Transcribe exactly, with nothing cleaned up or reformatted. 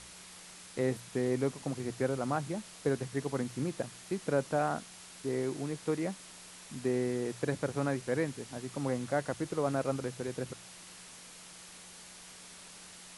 Este, luego como que se pierde la magia, pero te explico por encimita, ¿sí? Trata de una historia de tres personas diferentes, así como que en cada capítulo va narrando la historia de tres personas